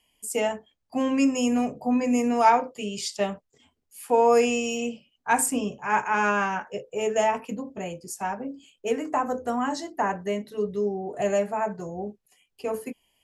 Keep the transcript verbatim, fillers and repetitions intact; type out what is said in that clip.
com um menino, com um menino autista. Foi assim, a, a, ele é aqui do prédio, sabe? Ele estava tão agitado dentro do elevador que eu fiquei